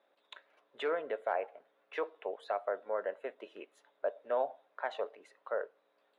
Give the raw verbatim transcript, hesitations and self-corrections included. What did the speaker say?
During the fighting, "Chukto" suffered more than fifty hits, but no casualties occurred.